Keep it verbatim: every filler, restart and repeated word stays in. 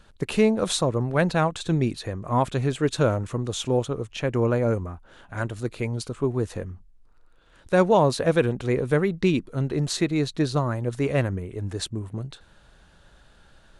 The king of Sodom went out to meet him after his return from the slaughter of Chedorlaomer and of the kings that were with him. There was evidently a very deep and insidious design of the enemy in this movement.